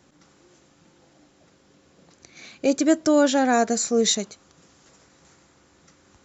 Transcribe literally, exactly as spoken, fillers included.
я тебя тоже рада слышать